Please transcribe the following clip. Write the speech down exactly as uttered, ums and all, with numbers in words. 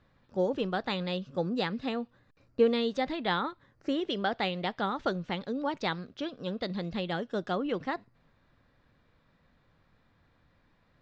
của viện bảo tàng này cũng giảm theo. Điều này cho thấy rõ, phía viện bảo tàng đã có phần phản ứng quá chậm trước những tình hình thay đổi cơ cấu du khách.